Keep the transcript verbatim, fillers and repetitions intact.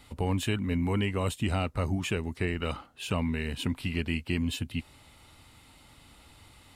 borgerne selv, men må ikke også, de har et par husadvokater, som, øh, som kigger det igennem, så de